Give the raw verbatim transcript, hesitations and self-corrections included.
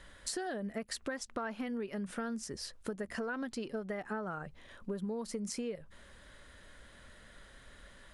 Concern expressed by Henry and Francis for the calamity of their ally was more sincere.